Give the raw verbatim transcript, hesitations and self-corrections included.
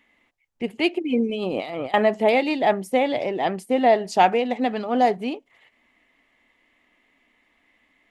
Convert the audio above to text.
تفتكري ان يعني انا بتهيالي الامثال الامثله الشعبيه اللي احنا بنقولها دي